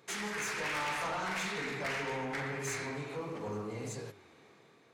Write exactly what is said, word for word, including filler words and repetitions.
Si chiama Falanci, dedicato a un bellissimo amico bolognese.